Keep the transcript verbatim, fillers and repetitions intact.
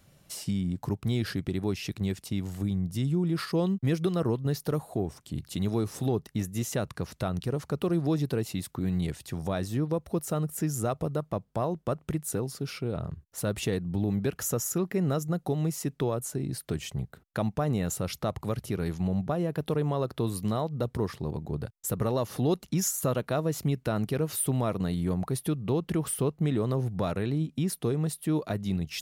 Крупнейший перевозчик нефти в Индию лишен международной страховки. Теневой флот из десятков танкеров, который возит российскую нефть в Азию в обход санкций Запада, попал под прицел США, сообщает Bloomberg со ссылкой на знакомый с ситуацией источник. Компания со штаб-квартирой в Мумбаи, о которой мало кто знал до прошлого года, собрала флот из сорока восьми танкеров с суммарной емкостью до трехсот миллионов баррелей и стоимостью один целых четыре